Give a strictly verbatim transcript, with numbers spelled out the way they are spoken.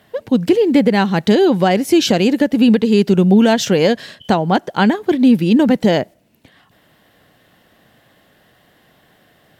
පුද්ගලින් දෙදෙනා හට වෛරසය ශරීරගත වීමට හේතුණු මූලාශ්‍රය තවමත් අනාවරණය වී නොමැත.